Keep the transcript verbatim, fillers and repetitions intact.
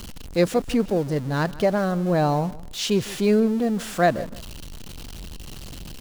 If a pupil did not get on well, she fumed and fretted.